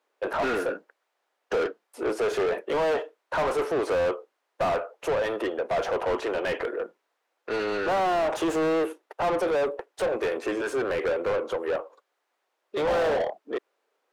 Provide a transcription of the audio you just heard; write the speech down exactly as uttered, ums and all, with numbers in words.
跟汤姆森，对，这这些，因为他们是负责把做 ending 的，把球投进的那个人。嗯，那其实他们这个重点其实是每个人都很重要，因为你